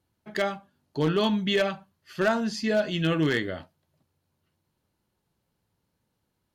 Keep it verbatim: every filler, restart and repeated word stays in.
Colombia, Francia y Noruega.